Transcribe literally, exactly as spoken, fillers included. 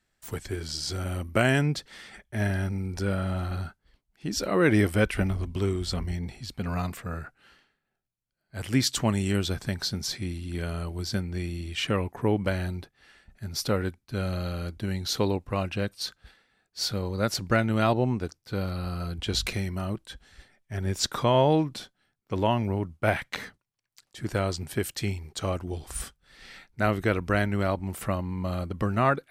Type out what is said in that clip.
with his uh, band, and uh, he's already a veteran of the blues. I mean, he's been around for at least twenty years, I think, since he uh, was in the Sheryl Crow band and started uh, doing solo projects. So that's a brand new album that uh, just came out, and it's called The Long Road Back, two thousand fifteen, Todd Wolfe. Now we've got a brand new album from uh, the Bernard